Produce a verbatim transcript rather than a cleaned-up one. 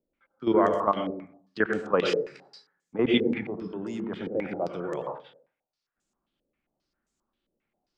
who are from different places, maybe even people who believe different things about the world.